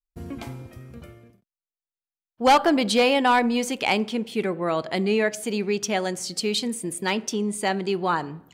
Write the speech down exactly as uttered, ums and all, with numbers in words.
Welcome to J and R Music and Computer World, a New York City retail institution since nineteen seventy-one.